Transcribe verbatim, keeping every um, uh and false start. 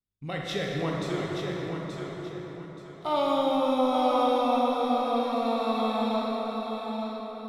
Mic check, one, two, check, one, two, check, one, two. Oh!